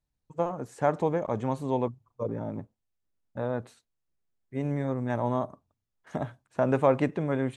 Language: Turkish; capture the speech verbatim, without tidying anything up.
Da sert o ve acımasız olabiliyorlar yani. Evet. Bilmiyorum yani ona. Sen de fark ettin mi öyle bir